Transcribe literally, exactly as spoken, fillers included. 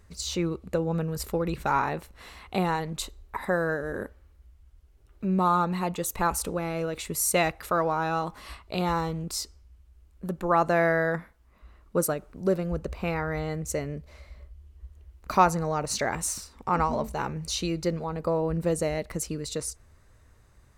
she, the woman was forty-five, and her mom had just passed away. Like, she was sick for a while, and the brother was like living with the parents and causing a lot of stress on mm-hmm. all of them. She didn't want to go and visit because he was just